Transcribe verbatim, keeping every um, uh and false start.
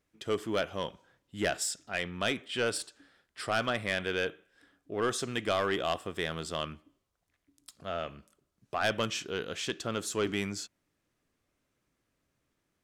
tofu at home. Yes, I might just try my hand at it, order some nigari off of Amazon, um, buy a bunch, a, a shit ton of soybeans,